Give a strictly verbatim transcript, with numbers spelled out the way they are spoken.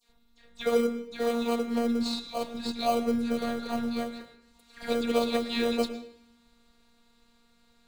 There, there are a lot of moments of this album that are kind of like hydraulic units.